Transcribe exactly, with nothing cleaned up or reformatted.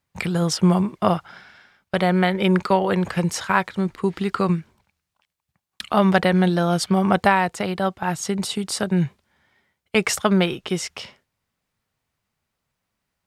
kan lade som om, og hvordan man indgår en kontrakt med publikum, om hvordan man lader som om, og der er teateret bare sindssygt sådan ekstra magisk.